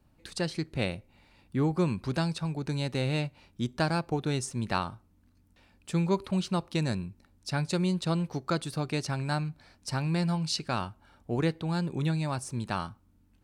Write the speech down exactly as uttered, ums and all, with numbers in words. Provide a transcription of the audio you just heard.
투자 실패, 요금 부당 청구 등에 대해 잇따라 보도했습니다. 중국 통신업계는 장쩌민 전 국가주석의 장남 장맨헝 씨가 오랫동안 운영해왔습니다.